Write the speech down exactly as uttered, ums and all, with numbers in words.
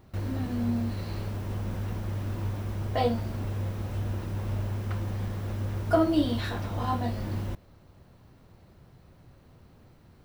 เป็นก็มีค่ะแต่ว่ามัน